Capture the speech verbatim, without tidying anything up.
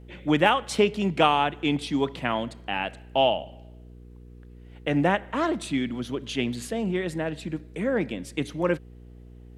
without taking God into account at all. And that attitude was what James is saying here is an attitude of arrogance. It's one of